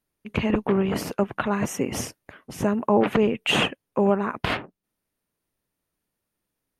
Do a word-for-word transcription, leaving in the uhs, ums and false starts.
Categories of classes, some of which overlap.